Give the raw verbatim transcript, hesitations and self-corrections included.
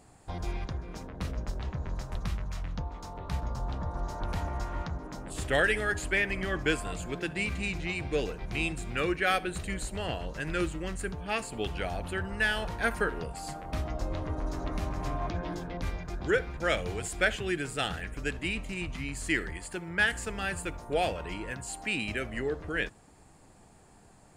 Starting or expanding your business with the D T G Bullet means no job is too small, and those once impossible jobs are now effortless. Grip Pro was specially designed for the D T G series to maximize the quality and speed of your print.